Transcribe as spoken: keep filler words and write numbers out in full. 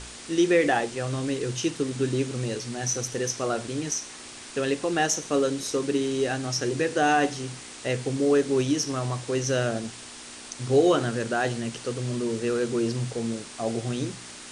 Liberdade é o nome, é o título do livro mesmo, né? Essas três palavrinhas. Então ele começa falando sobre a nossa liberdade, é, como o egoísmo é uma coisa boa, na verdade, né? Que todo mundo vê o egoísmo como algo ruim.